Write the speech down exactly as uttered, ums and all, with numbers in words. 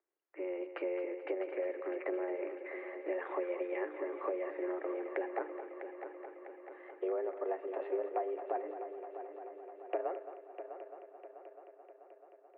eh, que tiene que ver con el tema de, de la joyería, en joyas en oro y en plata. Y bueno, por la situación del país, ¿vale? ¿Perdón?